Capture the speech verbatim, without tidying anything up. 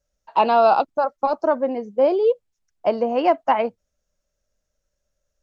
انا اكتر فتره بالنسبه لي اللي هي بتاعت